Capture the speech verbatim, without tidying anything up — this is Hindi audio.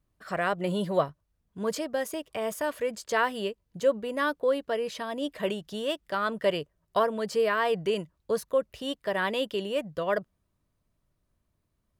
खराब नहीं हुआ। मुझे बस एक ऐसा फ्रिज चाहिए जो बिना कोई परेशानी खड़ी किए काम करे और मुझे आए दिन उसको ठीक कराने के लिए दौड़